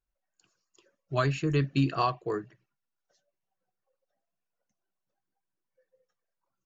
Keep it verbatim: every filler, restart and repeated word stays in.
Why should it be awkward?